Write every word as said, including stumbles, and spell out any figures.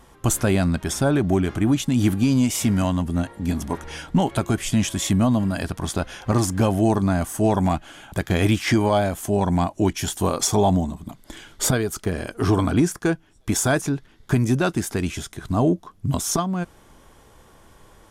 постоянно писали, более привычно, Евгения Семеновна Гинзбург. Ну, такое впечатление, что Семеновна — это просто разговорная форма, такая речевая форма отчества Соломоновна. Советская журналистка, писатель, кандидат исторических наук, но самое